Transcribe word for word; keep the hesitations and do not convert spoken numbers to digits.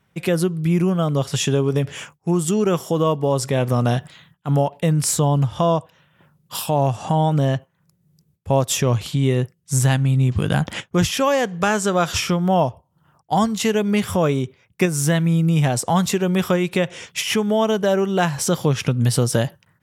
که از او بیرون انداخته شده بودیم حضور خدا بازگردانه. اما انسان‌ها خواهان پادشاهی زمینی بودن و شاید بعض وقت شما آنچه را می‌خوایی که زمینی هست، آنچه را می‌خوایی که شما را در اون لحظه خوشنود می‌سازه،